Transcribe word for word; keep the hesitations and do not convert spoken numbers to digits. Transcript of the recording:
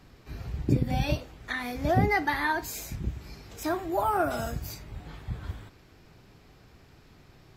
Today I learned about some words.